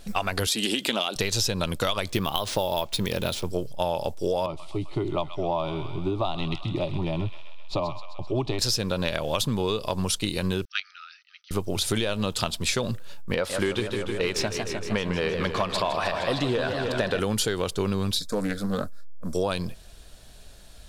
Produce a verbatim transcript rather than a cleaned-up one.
Og man kan jo sige, at helt generelt datacenterne gør rigtig meget for at optimere deres forbrug, og, og bruger frikøl og bruger øh, vedvarende energi og alt muligt andet. Så at bruge datacenterne er jo også en måde at måske at nedbringe noget energiforbrug. Selvfølgelig er der noget transmission med at flytte ja, data, data, men, øh, men kontra at have alle de her standalone server stående uden til store virksomheder, som bruger en